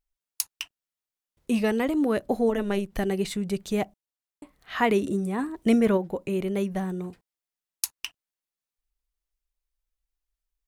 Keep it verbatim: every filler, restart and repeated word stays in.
igana rĩmwe ũhũre maita na gĩcunjĩ kĩa harĩ inya nĩ mĩrongo ĩrĩ na ithano.